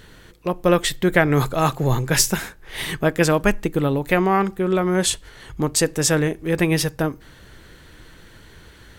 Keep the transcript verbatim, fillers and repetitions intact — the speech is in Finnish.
loppujen lopuksi tykännyt Aku Ankasta, vaikka se opetti kyllä lukemaan kyllä myös, mutta sitten se oli jotenkin se, että